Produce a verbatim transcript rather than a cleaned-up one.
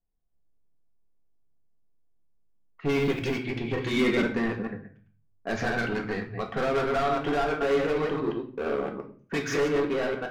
ठीक है ठीक है ठीक है, तो ये करते हैं, ऐसा कर लेते हैं। मथुरा में राम तो ज्यादा रहेगा, वो तो फिक्स है कि यार